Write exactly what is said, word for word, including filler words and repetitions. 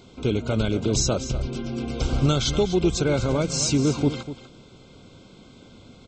тэлеканале Белсат. На што будуць рэагаваць сілы хутка?